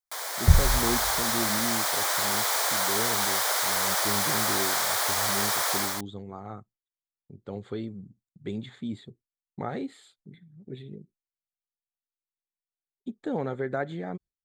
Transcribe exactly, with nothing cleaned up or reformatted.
Muitas noites sem dormir, praticamente estudando, né, entendendo as ferramentas que eles usam lá, então foi bem difícil. Mas, hoje então, na verdade, a